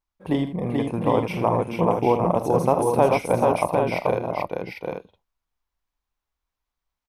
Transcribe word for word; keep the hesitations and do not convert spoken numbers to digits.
blieben in Mitteldeutschland und wurden als Ersatzteilspender abgestellt.